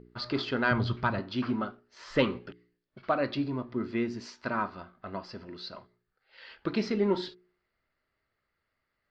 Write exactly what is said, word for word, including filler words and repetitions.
nós questionarmos o paradigma sempre. O paradigma, por vezes, trava a nossa evolução. Porque se ele nos